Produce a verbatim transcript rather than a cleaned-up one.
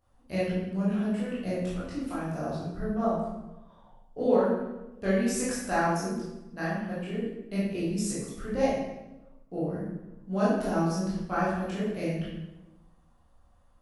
and one hundred twenty-five thousand dollars per month, or thirty-six thousand nine hundred eighty-six dollars per day, or one thousand five hundred